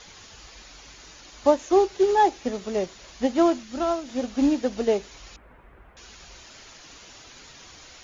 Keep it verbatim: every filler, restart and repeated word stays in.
Пошел ты нахер, блядь. Доделать браузер, гнида, блядь.